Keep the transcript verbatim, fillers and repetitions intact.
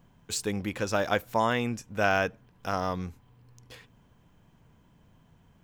interesting because I, I find that um,